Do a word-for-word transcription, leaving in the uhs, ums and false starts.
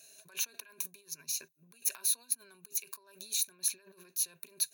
большой тренд в бизнесе. Быть осознанным, быть экологичным, исследовать принципы